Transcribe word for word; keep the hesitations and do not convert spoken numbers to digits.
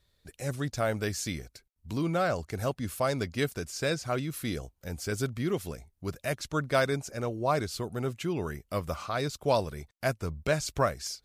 every time they see it. Blue Nile can help you find the gift that says how you feel and says it beautifully, with expert guidance and a wide assortment of jewelry of the highest quality at the best price.